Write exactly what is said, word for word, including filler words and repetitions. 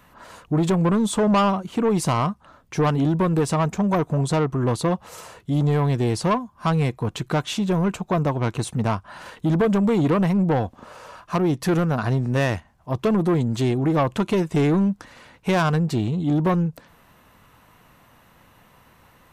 우리 정부는 소마 히로이사 주한 일본 대사관 총괄 공사를 불러서 이 내용에 대해서 항의했고 즉각 시정을 촉구한다고 밝혔습니다. 일본 정부의 이런 행보 하루 이틀은 아닌데 어떤 의도인지, 우리가 어떻게 대응해야 하는지 일본